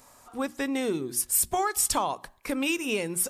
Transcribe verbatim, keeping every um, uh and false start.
With the news, sports talk, comedians,